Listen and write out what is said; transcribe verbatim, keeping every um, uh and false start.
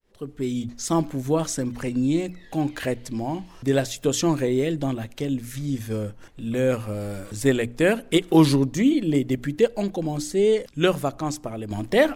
Notre pays, sans pouvoir s'imprégner concrètement de la situation réelle dans laquelle vivent leurs euh, électeurs. Et aujourd'hui, les députés ont commencé leurs vacances parlementaires.